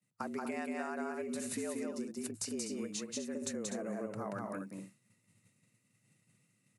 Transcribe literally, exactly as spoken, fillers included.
I began not even to feel the deep fatigue which hitherto had overpowered me.